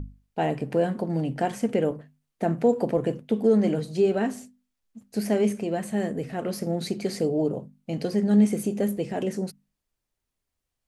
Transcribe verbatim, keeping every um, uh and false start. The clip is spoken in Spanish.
para que puedan comunicarse, pero tampoco, porque tú donde los llevas, tú sabes que vas a dejarlos en un sitio seguro. Entonces no necesitas dejarles un